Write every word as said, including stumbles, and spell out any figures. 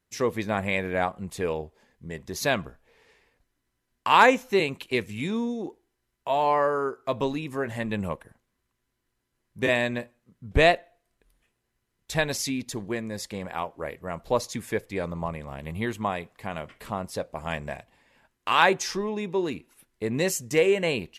trophy's not handed out until mid-December. I think if you are a believer in Hendon Hooker, then bet Tennessee to win this game outright, around plus two fifty on the money line. And here's my kind of concept behind that. I truly believe in this day and age,